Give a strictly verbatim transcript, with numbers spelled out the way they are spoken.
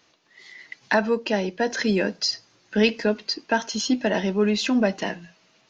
Avocat et patriote, Breekopt participe à la Révolution batave.